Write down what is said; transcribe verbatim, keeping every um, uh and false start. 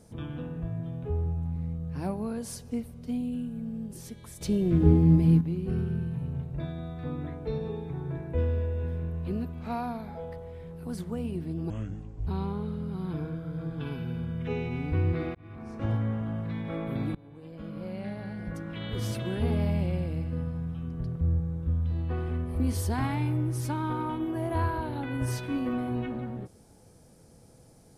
I was fifteen, sixteen maybe, in the park I was waving my arms, and you wet, you sweat, and you sang the song that I've been screaming.